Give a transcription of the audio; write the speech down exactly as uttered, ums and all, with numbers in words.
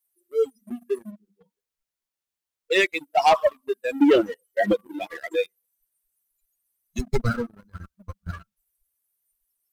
एक इंतहा पर इब्न तैमिया है रहमतुल्लाह अलैह, जिनके बारे में मैंने आपको बताया।